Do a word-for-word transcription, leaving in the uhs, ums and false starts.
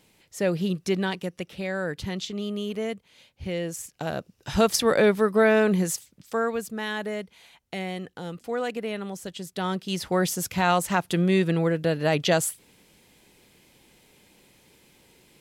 So he did not get the care or attention he needed. His uh, hoofs were overgrown. His fur was matted. And um, four-legged animals such as donkeys, horses, cows have to move in order to digest